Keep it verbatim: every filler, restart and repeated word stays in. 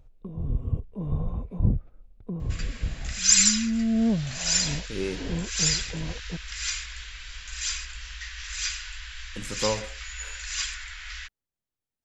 ايه الفطار؟